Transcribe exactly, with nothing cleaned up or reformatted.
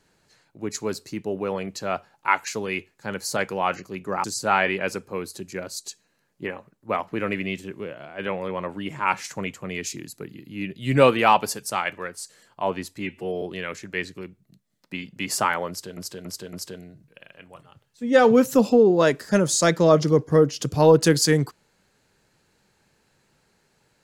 which was people willing to actually kind of psychologically grasp society as opposed to just, you know, well, we don't even need to, I don't really want to rehash twenty twenty issues, but you, you, you know, the opposite side where it's all these people, you know, should basically be, be silenced and, and, and, and, and whatnot. So yeah, with the whole like kind of psychological approach to politics and